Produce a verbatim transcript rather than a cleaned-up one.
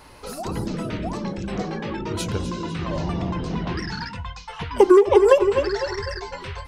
Super.